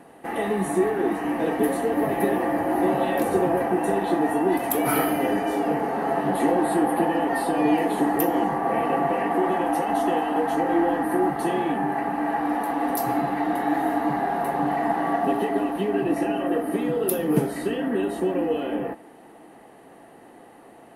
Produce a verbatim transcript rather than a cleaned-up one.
any series. And a big strip like that, they'll add to the reputation as the league. Joseph connects on the extra point. And they're back within a touchdown at twenty-one fourteen. The kickoff unit is out on the field, and they will send this one away.